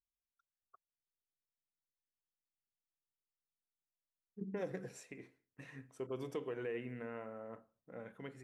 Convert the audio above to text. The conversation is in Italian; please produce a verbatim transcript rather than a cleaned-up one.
Sì, soprattutto quelle in... eh, come si